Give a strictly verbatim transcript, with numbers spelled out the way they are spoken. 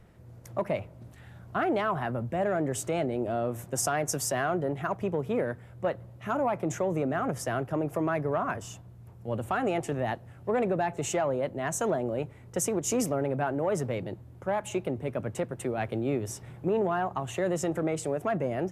Okay, I now have a better understanding of the science of sound and how people hear, but how do I control the amount of sound coming from my garage? Well, to find the answer to that, we're going to go back to Shelley at NASA Langley to see what she's learning about noise abatement. Perhaps she can pick up a tip or two I can use. Meanwhile, I'll share this information with my band,